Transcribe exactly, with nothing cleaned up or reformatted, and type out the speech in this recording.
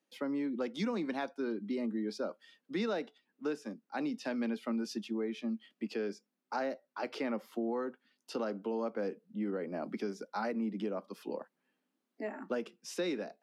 from you. Like, you don't even have to be angry yourself. Be like, listen, I need ten minutes from this situation because I I can't afford to like blow up at you right now because I need to get off the floor. Yeah. Like, say that.